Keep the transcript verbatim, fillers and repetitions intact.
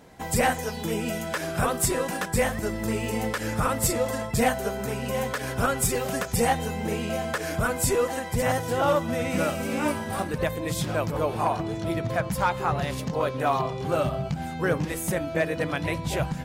Death of me, until the death of me, until the death of me, until the death of me, until the death of me. Look, I'm the definition of go hard. Need a pep talk, holla at your boy dog. Look, realness embedded in my nature.